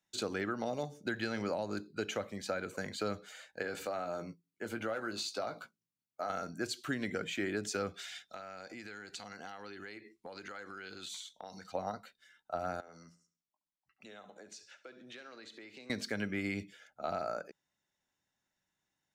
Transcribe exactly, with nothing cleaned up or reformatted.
a labor model. They're dealing with all the, the trucking side of things. So if um, if a driver is stuck, uh, it's pre-negotiated. So uh, either it's on an hourly rate while the driver is on the clock. Um, you know, it's but generally speaking, it's going to be uh,